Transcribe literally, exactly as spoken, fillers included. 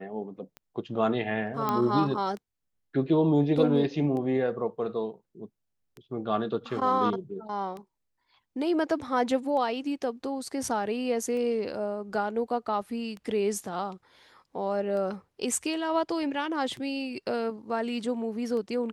हैं वो, मतलब कुछ गाने हैं हाँ हाँ मूवीज, हाँ। क्योंकि वो म्यूजिकल तुम बेस ही मूवी है प्रॉपर, तो उ- उसमें गाने तो अच्छे होंगे हाँ ही होंगे। हाँ। नहीं मतलब हाँ, जब वो आई थी तब तो उसके सारे ही ऐसे अ, गानों का काफी क्रेज था। और अ, इसके अलावा तो इमरान हाशमी अ, वाली जो मूवीज होती है